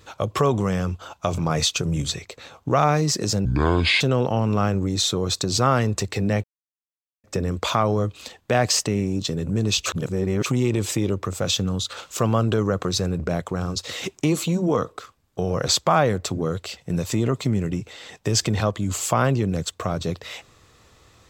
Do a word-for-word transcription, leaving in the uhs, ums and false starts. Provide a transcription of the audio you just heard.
a program of Maestro Music. RISE is a national online resource designed to connect and empower backstage and administrative creative theater professionals from underrepresented backgrounds. If you work or aspire to work in the theater community, this can help you find your next project